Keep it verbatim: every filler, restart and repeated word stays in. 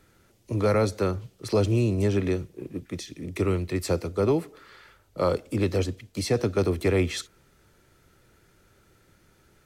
гораздо сложнее, нежели быть героем тридцатых годов или даже пятидесятых годов героического.